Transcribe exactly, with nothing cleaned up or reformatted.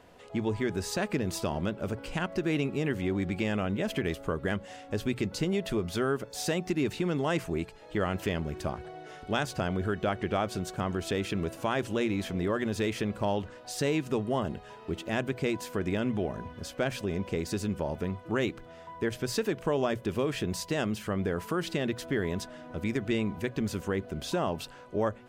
You will hear the second installment of a captivating interview we began on yesterday's program as we continue to observe Sanctity of Human Life Week here on Family Talk. Last time we heard Doctor Dobson's conversation with five ladies from the organization called Save the One, which advocates for the unborn, especially in cases involving rape. Their specific pro-life devotion stems from their firsthand experience of either being victims of rape themselves or